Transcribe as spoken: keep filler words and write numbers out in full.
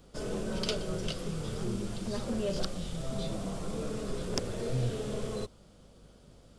אנחנו נהיה בה.